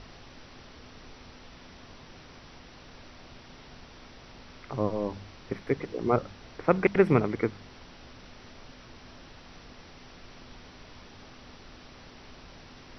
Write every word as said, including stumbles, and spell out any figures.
اه تفتكر ما ساب جريزمان قبل كده؟